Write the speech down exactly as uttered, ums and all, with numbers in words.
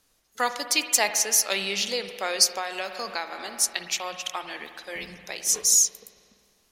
Property taxes are usually imposed by local governments and charged on a recurring basis.